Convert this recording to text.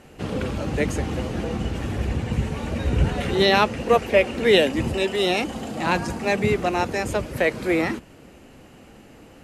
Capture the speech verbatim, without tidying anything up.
तो आप देख सकते हो ये यहाँ पूरा फैक्ट्री है, जितने भी हैं यहाँ जितने भी बनाते हैं सब फैक्ट्री हैं।